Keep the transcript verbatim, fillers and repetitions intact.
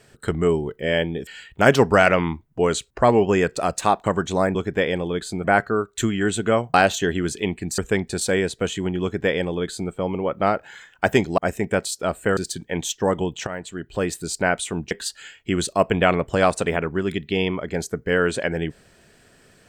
Camus. And Nigel Bradham was probably a, a top coverage line. Look at the analytics in the backer two years ago. Last year, he was inconsistent thing to say, especially when you look at the analytics in the film and whatnot. I think I think that's uh, fair and struggled trying to replace the snaps from Jix. He was up and down in the playoffs. That he had a really good game against the Bears, and then he